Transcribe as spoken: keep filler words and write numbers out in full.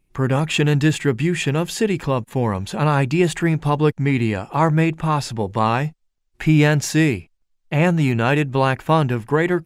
Production and distribution of City Club forums on IdeaStream Public Media are made possible by P N C and the United Black Fund of Greater